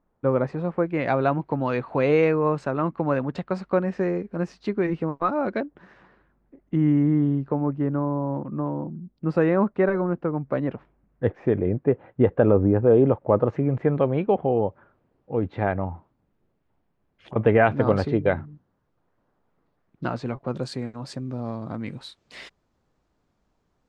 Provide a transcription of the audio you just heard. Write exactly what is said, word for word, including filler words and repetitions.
Lo gracioso fue que hablamos como de juegos, hablamos como de muchas cosas con ese, con ese chico y dijimos, ah, bacán. Y como que no, no, no sabíamos que era como nuestro compañero. Excelente. ¿Y hasta los días de hoy los cuatro siguen siendo amigos o, o ya no? ¿O te quedaste con No, la sí, chica? no, sí, los cuatro seguimos siendo amigos.